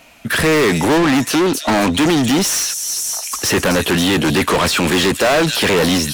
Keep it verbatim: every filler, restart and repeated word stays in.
Créé Grow Little en deux mille dix, c'est un atelier de décoration végétale qui réalise